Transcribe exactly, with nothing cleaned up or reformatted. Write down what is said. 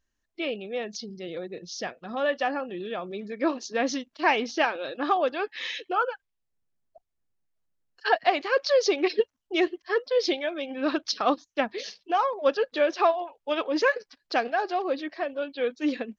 电影里面的情节有一点像，然后再加上女主角名字跟我实在是太像了，然后我就，然后呢，他哎、欸，他剧情跟连他剧情跟名字都超像，然后我就觉得超，我我现在长大之后回去看，都觉得自己很